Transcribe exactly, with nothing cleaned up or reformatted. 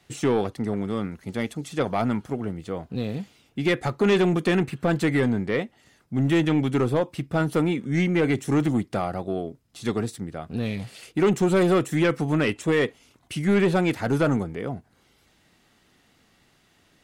쇼 같은 경우는 굉장히 청취자가 많은 프로그램이죠. 네. 이게 박근혜 정부 때는 비판적이었는데 문재인 정부 들어서 비판성이 유의미하게 줄어들고 있다라고 지적을 했습니다. 네. 이런 조사에서 주의할 부분은 애초에 비교 대상이 다르다는 건데요.